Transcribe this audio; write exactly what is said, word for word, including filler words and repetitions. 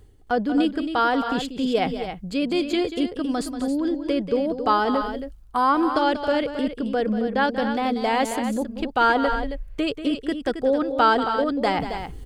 अधुनिक पाल किश्ती ऐ जेह्‌दे च इक मस्तूल ते दो पाल, आमतौर पर इक बरमूडा कन्नै लैस मुख्य पाल ते इक तकोन पाल होंदा ऐ।